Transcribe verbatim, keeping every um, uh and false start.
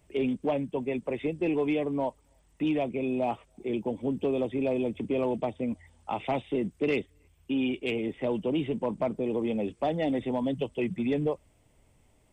En cuanto que el presidente del gobierno pida que la, el conjunto de las islas del archipiélago pasen a fase tres y eh, se autorice por parte del gobierno de España, en ese momento estoy pidiendo